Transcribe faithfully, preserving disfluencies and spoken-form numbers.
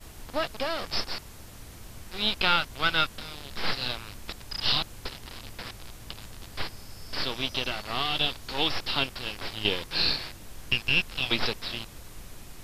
What ghosts? We got one of those, um, hot... So we get a lot of ghost hunters here. It's always a treat.